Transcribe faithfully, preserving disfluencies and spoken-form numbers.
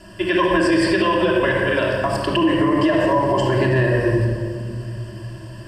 Και το έχουμε ζήσει και το βλέπουμε καθημερινά. Αυτό το μικρό και αθώο, όπως το έχετε